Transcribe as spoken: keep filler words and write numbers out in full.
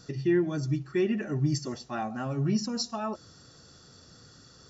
Here was we created a resource file. Now a resource file